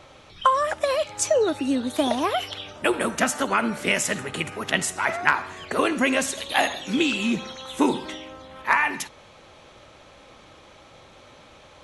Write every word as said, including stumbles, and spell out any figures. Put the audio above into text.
Are there two of you there? No, no, just the one fierce and wicked wooden sprite. Now, go and bring us, uh, me, food. And...